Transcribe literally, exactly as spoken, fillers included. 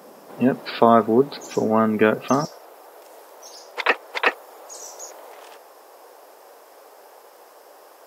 Yep, five wood for one goat farm.